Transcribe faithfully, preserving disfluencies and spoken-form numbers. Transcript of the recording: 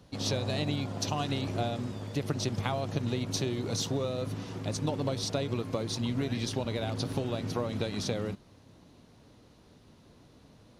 So that any tiny um, difference in power can lead to a swerve. It's not the most stable of boats, and you really just want to get out to full length rowing, don't you, Sarah?